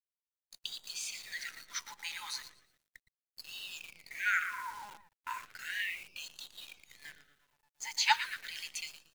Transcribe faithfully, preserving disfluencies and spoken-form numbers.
и не сильно верхушку березы. Зачем она прилетела?